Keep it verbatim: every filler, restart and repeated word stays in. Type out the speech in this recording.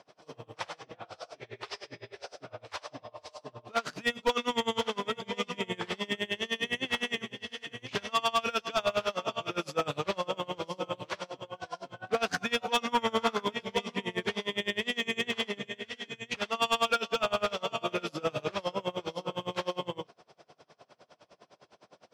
وقتی کنون میگیریم کنار قبر زهرا وقتی کنون میگیریم کنار قبر زهرا